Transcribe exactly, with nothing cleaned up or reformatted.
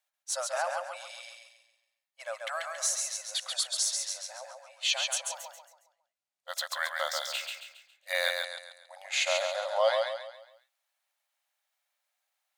So now when we, you know, during this season, this Christmas season, now when we shine some light. That's a great message. And when you shine that light,